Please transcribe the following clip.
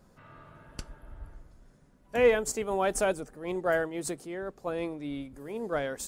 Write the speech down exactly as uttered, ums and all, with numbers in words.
Hey, I'm Stephen Whitesides with Greenbrier Music here, playing the Greenbrier